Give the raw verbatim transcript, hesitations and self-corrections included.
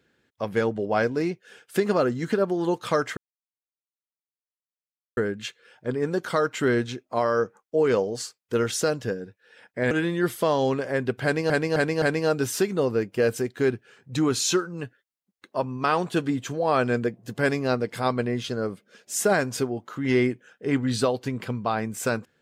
available widely. Think about it. You could have a little cartridge, and in the cartridge are oils that are scented, and put it in your phone, and depending on, depending on, depending on the signal that it gets, it could do a certain amount of each one, and the, depending on the combination of scents, it will create a resulting combined scent